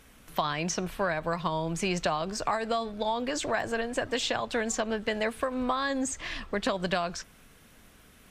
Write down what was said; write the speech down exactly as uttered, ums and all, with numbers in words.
Find some forever homes. These dogs are the longest residents at the shelter, and some have been there for months. We're told the dogs